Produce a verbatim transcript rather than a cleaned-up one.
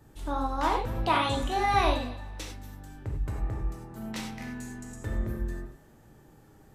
For tiger.